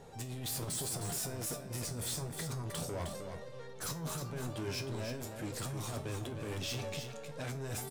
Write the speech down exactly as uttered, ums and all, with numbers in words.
dix-huit cent soixante-seize à dix-neuf cent quarante-trois. Grand rabbin de Genève, puis grand rabbin de Belgique, Ernest